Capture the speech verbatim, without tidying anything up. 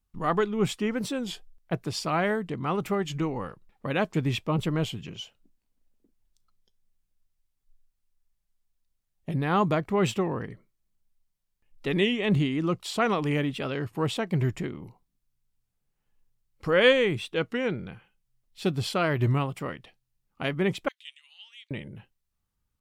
Robert Louis Stevenson's At the Sire de Malatroit's Door, right after these sponsor messages. And now back to our story. Denis and he looked silently at each other for a second or two. "Pray, step in," said the Sire de Malatroit. "I have been expecting you all evening."